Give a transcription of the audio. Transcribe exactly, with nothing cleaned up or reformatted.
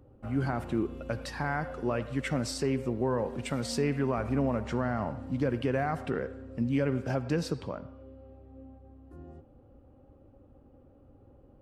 You have to attack like you're trying to save the world. You're trying to save your life. You don't want to drown. You got to get after it, and you got to have discipline.